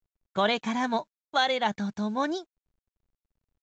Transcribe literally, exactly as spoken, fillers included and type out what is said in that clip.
これからも我らと共に。